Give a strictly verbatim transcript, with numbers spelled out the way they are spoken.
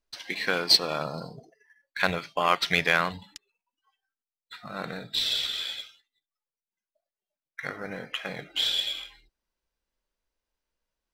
because uh, kind of bogs me down. Planets, governor types.